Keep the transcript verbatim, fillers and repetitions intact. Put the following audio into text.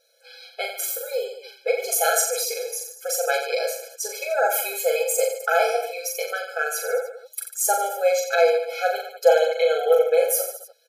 And three, maybe just ask your students for some ideas. So here are a few things that I have used in my classroom, some of which I haven't done in a little bit, so